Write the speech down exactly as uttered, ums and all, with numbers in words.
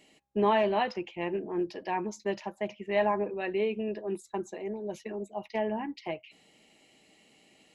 neue Leute kennen. Und da mussten wir tatsächlich sehr lange überlegen, uns daran zu erinnern, dass wir uns auf der LearnTech